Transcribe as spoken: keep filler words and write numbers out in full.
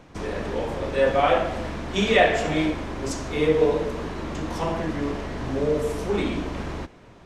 Thereby, he actually was able to contribute more fully